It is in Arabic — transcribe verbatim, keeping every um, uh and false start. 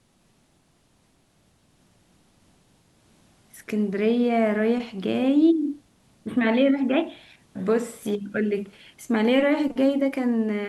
اسكندرية رايح جاي. اسماعيلية رايح جاي. بصي اقول لك، اسماعيلية رايح جاي ده كان